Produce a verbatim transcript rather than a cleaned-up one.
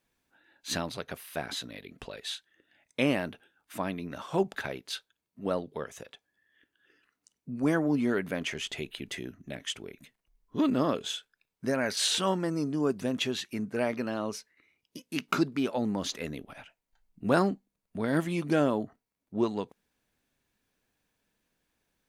Sounds like a fascinating place. And finding the Hope Kites, well worth it. Where will your adventures take you to next week? Who knows? There are so many new adventures in Dragon Isles, it could be almost anywhere. Well, wherever you go, we'll look